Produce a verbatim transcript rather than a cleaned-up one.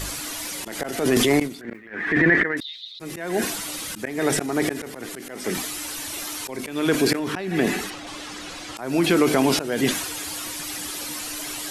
La carta de James en inglés. ¿Qué tiene que ver Santiago? Venga la semana que entra para explicárselo. ¿Por qué no le pusieron Jaime? Hay mucho de lo que vamos a ver ya.